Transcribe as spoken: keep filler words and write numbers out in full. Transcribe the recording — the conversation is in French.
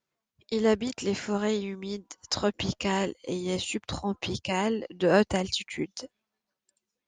Il habite les forêts humides tropicales et subtropicales de haute altitude.